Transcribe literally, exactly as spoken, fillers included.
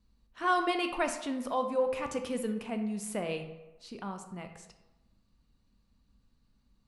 How many questions of your catechism can you say? She asked next.